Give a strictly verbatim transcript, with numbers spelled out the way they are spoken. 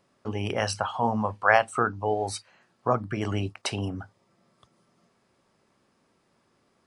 Particularly as the home of Bradford Bulls rugby league team.